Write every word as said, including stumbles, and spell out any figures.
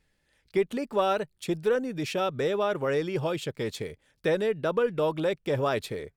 કેટલીકવાર, છિદ્રની દિશા બે વાર વળેલી હોઈ શકે છે, તેને ડબલ ડોગલેગ કહેવાય છે.